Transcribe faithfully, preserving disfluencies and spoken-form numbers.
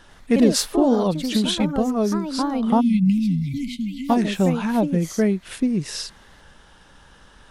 It is full of juicy bugs. I know. I shall have a great feast.